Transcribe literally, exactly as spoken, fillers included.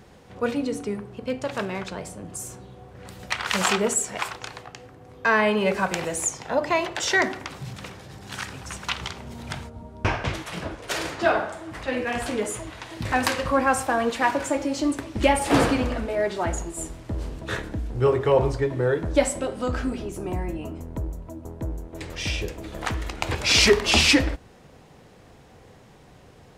What did he just do? He picked up a marriage license. Can I see this? I need a copy of this. Okay, sure. Thanks. Joe, Joe, you gotta see this. I was at the courthouse filing traffic citations. Guess who's getting a marriage license? Billy Colvin's getting married? Yes, but look who he's marrying. Shit. Shit, shit!